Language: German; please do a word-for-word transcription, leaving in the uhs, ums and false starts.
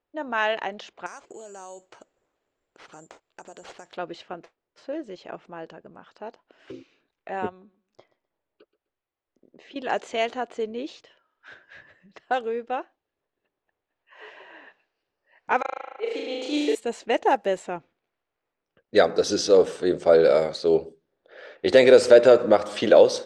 Ja, mal einen Sprachurlaub, Fran aber das war, glaube ich, Französisch auf Malta gemacht hat. Ähm, Viel erzählt hat sie nicht darüber, aber definitiv ist das Wetter besser. Ja, das ist auf jeden Fall äh, so. Ich denke, das Wetter macht viel aus.